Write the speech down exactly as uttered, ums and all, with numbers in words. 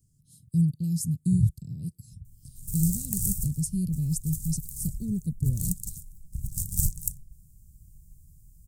on läsnä yhtä aikaa. Eli sä vaadit itseltäsi hirveästi ja se, se ulkopuoli